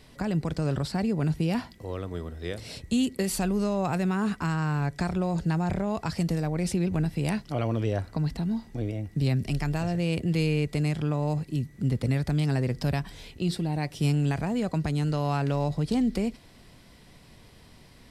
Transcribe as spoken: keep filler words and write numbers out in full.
En Puerto del Rosario. Buenos días. Hola, muy buenos días. Y eh, saludo además a Carlos Navarro, agente de la Guardia Civil. Buenos días. Hola, buenos días. ¿Cómo estamos? Muy bien. Bien, encantada de, de tenerlos y de tener también a la directora insular aquí en la radio, acompañando a los oyentes.